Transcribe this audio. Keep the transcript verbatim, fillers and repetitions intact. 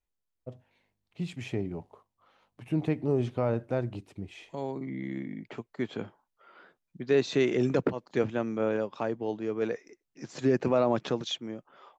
Hiçbir şey yok. Bütün teknolojik aletler gitmiş. Oy, çok kötü. Bir de şey elinde patlıyor falan, böyle kayboluyor, böyle silüeti var ama çalışmıyor.